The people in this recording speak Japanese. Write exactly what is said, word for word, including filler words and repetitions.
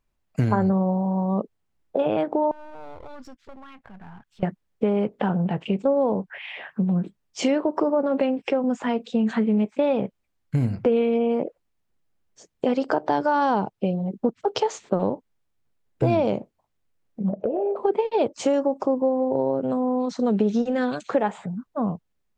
あうん。のー英語をずっと前からやってたんだけど、あの、中国語の勉強も最近始めて、うん。で、やり方が、えーポッドキャストうん。で、あの英語で中国語のそのビギナークラスの